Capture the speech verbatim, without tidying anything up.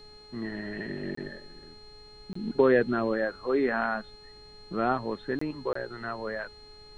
باید نباید هایی هست و حاصل این باید و نباید